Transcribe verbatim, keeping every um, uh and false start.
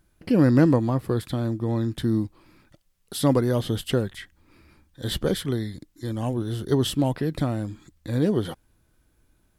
I can remember my first time going to somebody else's church, especially, you know, I was, it was small kid time, and it was